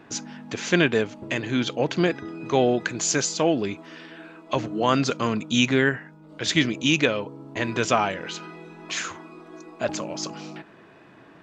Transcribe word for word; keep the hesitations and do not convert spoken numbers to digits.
definitive and whose ultimate goal consists solely of one's own eager, excuse me, ego and desires. That's awesome.